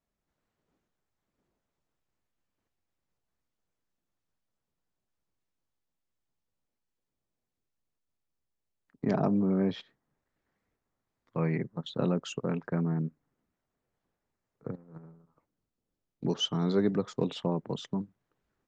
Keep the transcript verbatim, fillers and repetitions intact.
يا عم ماشي. طيب هسألك سؤال كمان. آه، بص أنا عايز أجيب لك سؤال صعب أصلا.